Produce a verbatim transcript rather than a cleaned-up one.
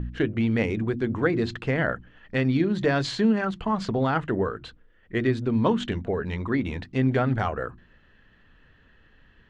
should be made with the greatest care and used as soon as possible afterwards. It is the most important ingredient in gunpowder.